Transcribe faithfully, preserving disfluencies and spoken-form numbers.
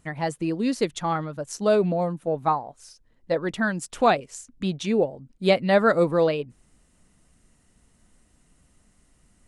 has the elusive charm of a slow, mournful valse that returns twice, bejeweled, yet never overlaid.